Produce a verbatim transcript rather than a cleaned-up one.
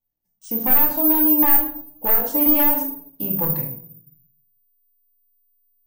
Si fueras un animal, ¿cuál serías y por qué?